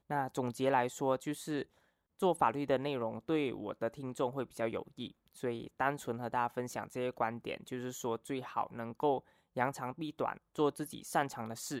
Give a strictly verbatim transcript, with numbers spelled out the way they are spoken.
那总结来说，就是做法律的内容对我的听众会比较有益，所以单纯和大家分享这些观点，就是说最好能够扬长避短，做自己擅长的事，